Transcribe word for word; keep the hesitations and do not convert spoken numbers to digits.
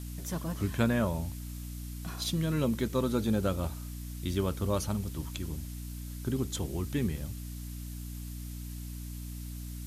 저건... 불편해요. 십 년을 넘게 떨어져 지내다가 이제 와 돌아와 사는 것도 웃기고. 그리고 저 올빼미예요.